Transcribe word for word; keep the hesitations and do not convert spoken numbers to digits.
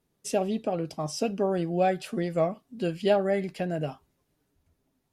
Elle est desservie par le train Sudbury–White River de Via Rail Canada.